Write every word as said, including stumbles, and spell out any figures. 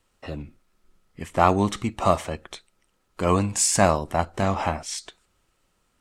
him, If thou wilt be perfect, go and sell that thou hast,